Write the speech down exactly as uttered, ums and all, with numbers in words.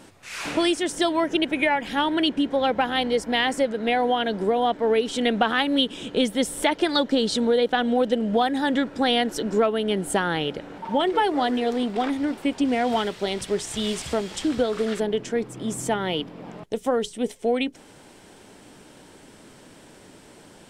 Police are still working to figure out how many people are behind this massive marijuana grow operation. And behind me is the second location where they found more than one hundred plants growing inside. One by one, nearly one hundred fifty marijuana plants were seized from two buildings on Detroit's east side. The first with forty